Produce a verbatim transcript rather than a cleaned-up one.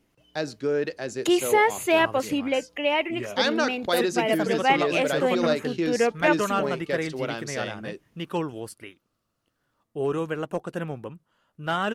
as good as it Quizás so sea posible crear un experimento para probar esto en un futuro próximo. Nicole വോസ്ലി. ഓരോ വെള്ളപ്പൊക്കത്തിന് മുമ്പും നാല്